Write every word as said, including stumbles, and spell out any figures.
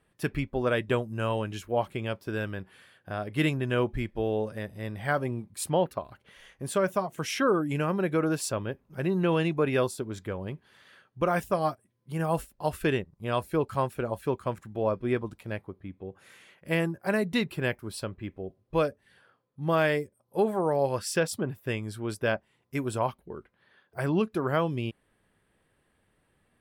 to people that I don't know and just walking up to them and uh, getting to know people and, and having small talk. And so I thought for sure, you know, I'm going to go to the summit. I didn't know anybody else that was going, but I thought, you know, I'll, I'll fit in, you know, I'll feel confident. I'll feel comfortable. I'll be able to connect with people. And, and I did connect with some people, but my overall assessment of things was that it was awkward. I looked around me